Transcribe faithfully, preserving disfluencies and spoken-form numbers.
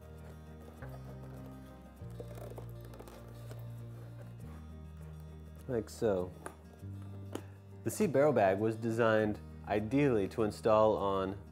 Like so. The seat barrel bag was designed ideally to install on